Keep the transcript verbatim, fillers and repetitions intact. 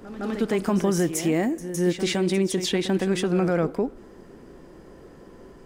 Mamy tutaj kompozycję z tysiąc dziewięćset sześćdziesiątego siódmego roku.